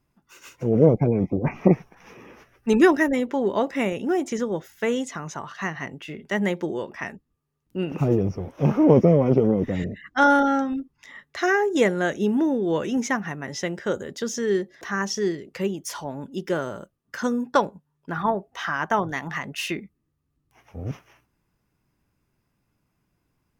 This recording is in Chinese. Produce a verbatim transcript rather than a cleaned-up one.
我没有看那一部。你没有看那一部 ？OK， 因为其实我非常少看韩剧，但那一部我有看。嗯，他演什么？我真的完全没有概念。嗯，他演了一幕我印象还蛮深刻的，就是他是可以从一个坑洞然后爬到南韩去。哦，